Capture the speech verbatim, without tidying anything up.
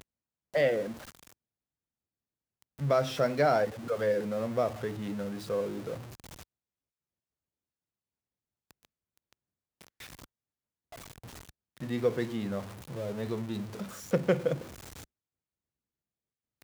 Eh, va a Shanghai il governo, non va a Pechino di solito. Ti dico Pechino, vai, mi hai convinto.